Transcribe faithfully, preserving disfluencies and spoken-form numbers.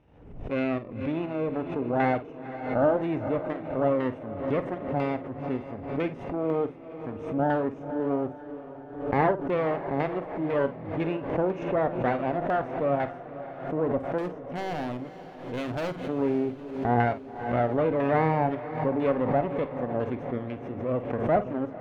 And being able to watch all these different players from different conferences, from big schools, from smaller schools, out there on the field getting coached up by N F L staff for the first time, and hopefully uh, uh, later on they'll be able to benefit from those experiences as professionals.